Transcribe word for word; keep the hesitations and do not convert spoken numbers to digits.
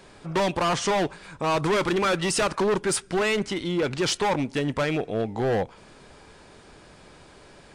Дом прошел, двое принимают десятку, Лурпис в пленте. И где Шторм, я не пойму. Ого.